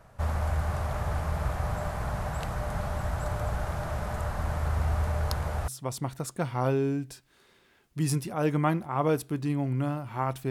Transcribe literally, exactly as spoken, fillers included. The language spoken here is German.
Was macht das Gehalt? Wie sind die allgemeinen Arbeitsbedingungen, ne? Hardware,